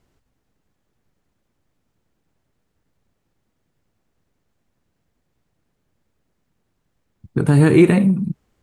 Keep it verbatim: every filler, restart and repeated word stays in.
Tôi thấy hơi ít đấy.